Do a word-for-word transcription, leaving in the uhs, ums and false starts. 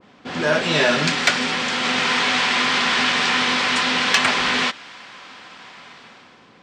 that in.